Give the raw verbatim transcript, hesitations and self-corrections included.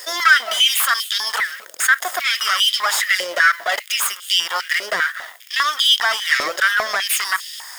ಕೂಡ ಡೀಲ್ಸ್ ಅಂತಂದ್ರು ಸತತವಾಗಿ ಐದು ವರ್ಷಗಳಿಂದ ಬಡ್ತಿ ಸಿಗದೆ ಇರೋದ್ರಿಂದ ನಮ್ಗೀಗ ಯಾವುದ್ರಲ್ಲೂ ಮನಸ್ಸಿಲ್ಲ.